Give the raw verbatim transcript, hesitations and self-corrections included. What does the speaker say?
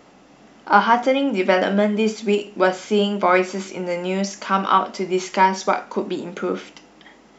a heartening development this week was seeing voices in the news come out to discuss what could be improved